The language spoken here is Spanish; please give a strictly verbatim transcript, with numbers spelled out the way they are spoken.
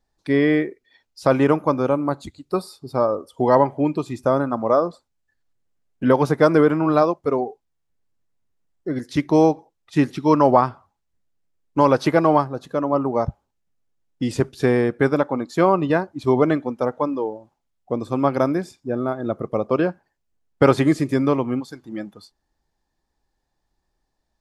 que salieron cuando eran más chiquitos, o sea, jugaban juntos y estaban enamorados, y luego se quedan de ver en un lado, pero el chico, si el chico no va, no, la chica no va, la chica no va al lugar, y se, se pierde la conexión y ya, y se vuelven a encontrar cuando, cuando son más grandes, ya en la, en la preparatoria, pero siguen sintiendo los mismos sentimientos.